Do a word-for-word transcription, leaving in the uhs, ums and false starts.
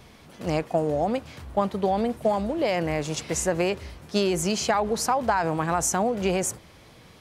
né, com o homem, quanto do homem com a mulher, né? A gente precisa ver que existe algo saudável, uma relação de respeito